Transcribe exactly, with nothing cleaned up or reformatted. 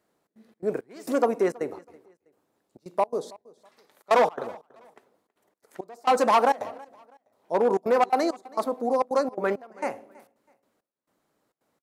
लेकिन रेस में कभी तेज नहीं भागे, जीत पाओगे उससे? करो हार्डवर्क। वो दस साल से भाग रहा है और वो रुकने वाला नहीं, उसके पास में पूरा का पूरा मोमेंटम है।